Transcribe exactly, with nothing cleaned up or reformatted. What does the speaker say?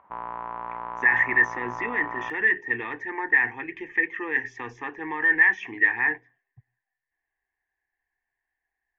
ذخیره‌سازی و انتشار اطلاعات ما در حالی که فکر و احساسات ما را نشر می‌دهد؟